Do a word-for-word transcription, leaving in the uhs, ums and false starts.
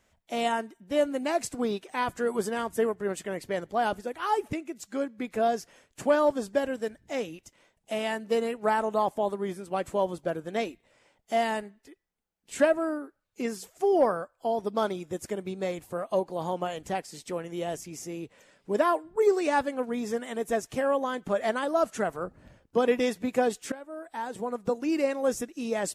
And then the next week, after it was announced they were pretty much going to expand the playoff, he's like, I think it's good because twelve is better than eight. And then it rattled off all the reasons why twelve was better than eight. And Trevor is for all the money that's going to be made for Oklahoma and Texas joining the S E C without really having a reason. And it's as Caroline put, and I love Trevor, but it is because Trevor, as one of the lead analysts at E S